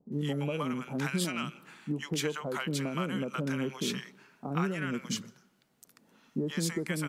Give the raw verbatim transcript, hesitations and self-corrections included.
이 목마름은 단순한 육체적 갈증만을 나타내는 것이 아니라는 것입니다. 예수님께서는